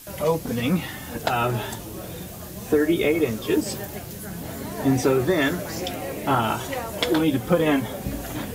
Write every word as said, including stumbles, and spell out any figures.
opening of thirty-eight inches, and so then uh, we'll need to put in